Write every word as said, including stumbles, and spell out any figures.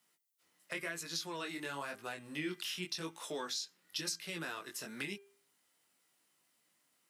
Hey guys, I just want to let you know I have my new keto course just came out. It's a mini